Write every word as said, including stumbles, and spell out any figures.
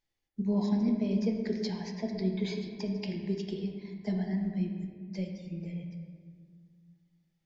Буоханы бэйэтин кылдьаҕастар дойду сириттэн кэлбит киһи табанан байбыт да дииллэр этэ